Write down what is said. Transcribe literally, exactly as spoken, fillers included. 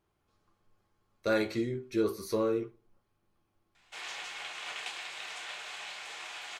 Thank you, just the same.